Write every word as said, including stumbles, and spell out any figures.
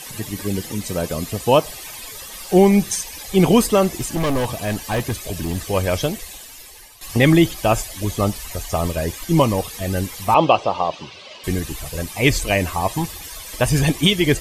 wird gegründet und so weiter und so fort. Und in Russland ist immer noch ein altes Problem vorherrschend, nämlich, dass Russland, das Zarenreich, immer noch einen Warmwasserhafen benötigt hat, einen eisfreien Hafen. Das ist ein ewiges